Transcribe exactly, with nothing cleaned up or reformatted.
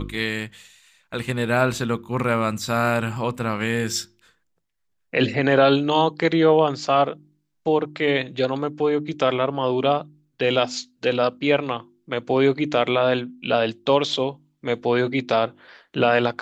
que al general se le ocurre avanzar otra vez. El general no ha querido avanzar porque yo no me he podido quitar la armadura de las, de la pierna, me he podido quitar la del, la del torso, me he podido quitar la de la